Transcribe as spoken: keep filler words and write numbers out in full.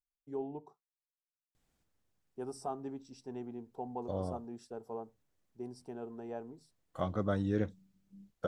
yolluk ya da sandviç işte ne bileyim ton balıklı Aa, sandviçler falan deniz kenarında yer miyiz? kanka ben yerim.